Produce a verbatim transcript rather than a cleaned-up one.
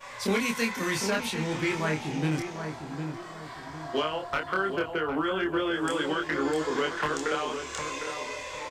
So what do you think the reception will be like in Minnesota? Well, I've heard that they're really, really, really working to roll the red carpet out.